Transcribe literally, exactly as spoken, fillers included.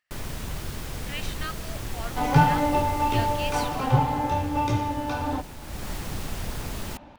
कृष्णा को और